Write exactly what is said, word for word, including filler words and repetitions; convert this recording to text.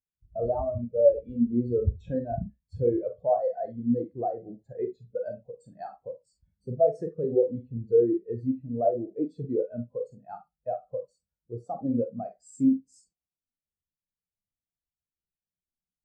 allowing the end user of the tuner to apply a unique label to each of the inputs and outputs. So basically what you can do is you can label each of your inputs and out outputs with something that makes sense